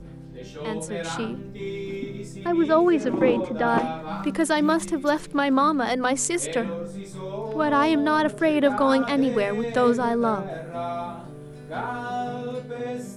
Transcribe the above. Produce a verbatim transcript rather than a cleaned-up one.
answered she. I was always afraid to die, because I must have left my mamma and my sister. But I am not afraid of going anywhere with those I love.